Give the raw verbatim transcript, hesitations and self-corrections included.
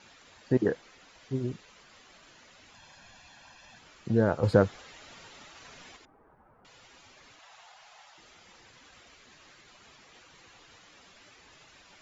Sí, ya. Ujú. Ya, o sea,